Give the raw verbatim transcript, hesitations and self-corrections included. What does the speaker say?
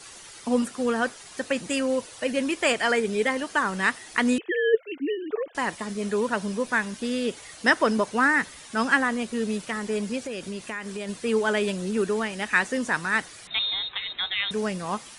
โฮมสคูลแล้วจะไปติวไปเรียนพิเศษอะไรอย่างนี้ได้หรือเปล่านะอันนี้แบบการเรียนรู้ค่ะคุณผู้ฟังที่แม่ฝนบอกว่าน้องอารันเนี่ยคือมีการเรียนพิเศษมีการเรียนติวอะไรอย่างนี้อยู่ด้วยนะคะซึ่งสามารถด้วยเนาะ